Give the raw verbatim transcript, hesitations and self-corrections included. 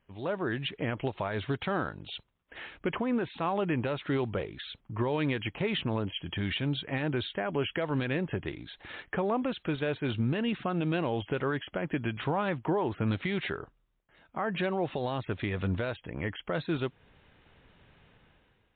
Leverage amplifies returns. Between the solid industrial base, growing educational institutions, and established government entities, Columbus possesses many fundamentals that are expected to drive growth in the future. Our general philosophy of investing expresses a